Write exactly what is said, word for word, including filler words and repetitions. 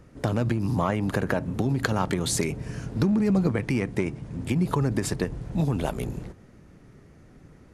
තනබිම් මායිම් කරගත් භූමි කලාපය ඔස්සේ දුම්රිය මඟ වැටී ඇත්තේ ගිනිකොන දෙසට මුහුණ ලමින්.